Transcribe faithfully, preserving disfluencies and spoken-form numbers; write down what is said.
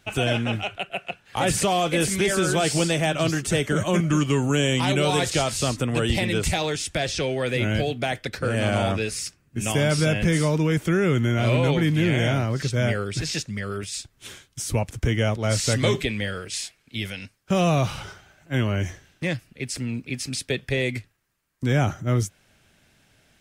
Then I saw this. This is like when they had Undertaker under the ring. You I know, they've got something where you can just... Penn and Teller special where they right. pulled back the curtain yeah. on all this they nonsense. Stabbed that pig all the way through, and then oh, nobody knew. Yeah, yeah look at that. Mirrors. It's just mirrors. Swap the pig out last Smoke second. Smoking mirrors, even. Oh, anyway. Yeah, eat some, eat some spit pig. Yeah, that was